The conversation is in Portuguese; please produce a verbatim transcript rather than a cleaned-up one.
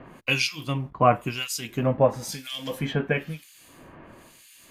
ajuda-me. Claro que eu já sei que eu não posso assinar uma ficha técnica